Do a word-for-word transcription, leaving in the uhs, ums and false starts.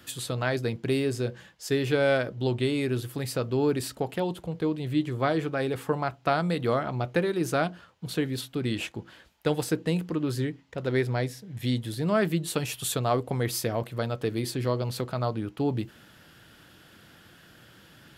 institucionais da empresa, seja blogueiros, influenciadores, qualquer outro conteúdo em vídeo vai ajudar ele a formatar melhor, a materializar um serviço turístico. Então, você tem que produzir cada vez mais vídeos. E não é vídeo só institucional e comercial que vai na T V e você joga no seu canal do YouTube.